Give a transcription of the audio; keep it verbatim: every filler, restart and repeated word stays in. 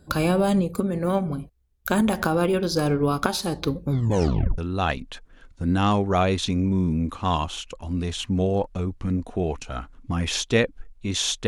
kayabaana ikumi n'omwe kandi akaba ari oluzaalo lwa kasatu. The light the now rising moon cast on this more open quarter, my step is steady.